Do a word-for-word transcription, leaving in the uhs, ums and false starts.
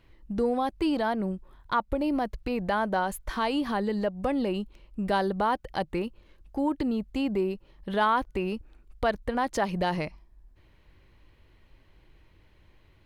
ਦੋਵਾਂ ਧਿਰਾਂ ਨੂੰ ਆਪਣੇ ਮਤਭੇਦਾਂ ਦਾ ਸਥਾਈ ਹੱਲ ਲੱਭਣ ਲਈ ਗੱਲਬਾਤ ਅਤੇ ਕੂਟਨੀਤੀ ਦੇ ਰਾਹ ਤੇ ਪਰਤਣਾ ਚਾਹੀਦਾ ਹੈ।